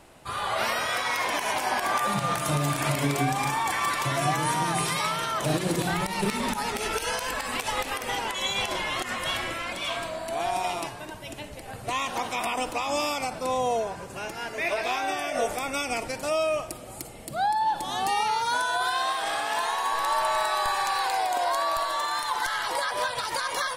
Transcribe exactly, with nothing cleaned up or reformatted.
Nah, tong kahareup lawan atuh. Bukangan, bukangan arti tuh.